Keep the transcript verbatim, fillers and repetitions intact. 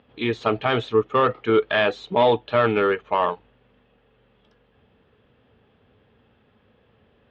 is sometimes referred to as small ternary form.